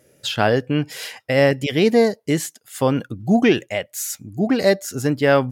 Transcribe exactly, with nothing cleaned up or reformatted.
schalten. Äh, die Rede ist von Google Ads. Google Ads sind ja